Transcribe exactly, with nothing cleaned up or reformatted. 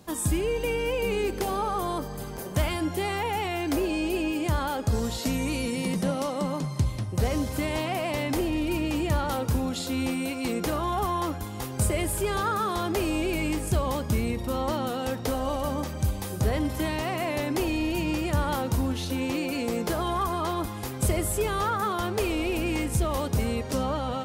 Siliko dente mia cushido dente mia cushido se siami zoti për to dente mia cushido se siami zoti për